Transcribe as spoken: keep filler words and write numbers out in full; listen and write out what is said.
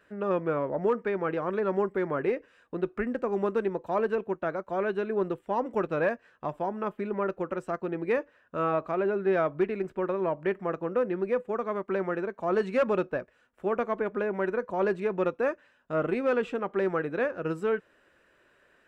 Amount pay ಮಾಡಿ, online amount pay ಮಾಡಿ ಒಂದು ಪ್ರಿಂಟ್ ತೊಗೊಂಬಂದು ನಿಮ್ಮ ಕಾಲೇಜಲ್ಲಿ ಕೊಟ್ಟಾಗ ಕಾಲೇಜಲ್ಲಿ ಒಂದು ಫಾರ್ಮ್ ಕೊಡ್ತಾರೆ. ಆ ಫಾರ್ಮ್ನ ಫಿಲ್ ಮಾಡಿ ಕೊಟ್ಟರೆ ಸಾಕು, ನಿಮಗೆ ಕಾಲೇಜಲ್ಲಿ B T links portal update ಮಾಡಿಕೊಂಡು ನಿಮಗೆ ಫೋಟೋ ಕಾಪಿ ಅಪ್ಲೈ ಮಾಡಿದರೆ ಕಾಲೇಜ್ಗೆ ಬರುತ್ತೆ. ಫೋಟೋ ಕಾಪಿ ಅಪ್ಲೈ ಮಾಡಿದರೆ ಕಾಲೇಜ್ಗೆ ಬರುತ್ತೆ. ರಿವ್ಯಾಲ್ಯೂಯೇಷನ್ ಅಪ್ಲೈ ಮಾಡಿದರೆ ರಿಸಲ್ಟ್